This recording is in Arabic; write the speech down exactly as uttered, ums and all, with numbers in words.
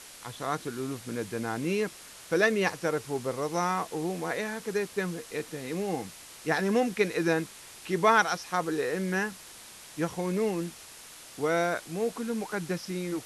عشرات الألوف من الدنانير، فلم يعترفوا بالرضا، وهم هكذا يتهموهم. يعني ممكن إذن كبار أصحاب الأئمة يخونون، ومو كلهم مقدسين